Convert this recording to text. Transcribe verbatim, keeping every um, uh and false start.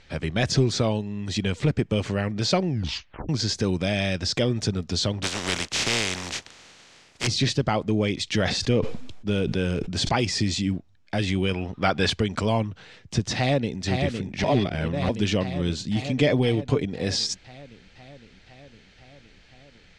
heavy metal songs, you know, flip it both around. The songs, songs are still there. The skeleton of the song doesn't really change. It's just about the way it's dressed up, the the the spices you, as you will, that they sprinkle on to turn it into turn a different genre of the genres. You can get away with putting it as